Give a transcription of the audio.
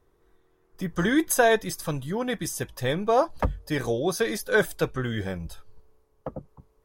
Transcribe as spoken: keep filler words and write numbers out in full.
Die Blühzeit ist von Juni bis September, die Rose ist öfter blühend.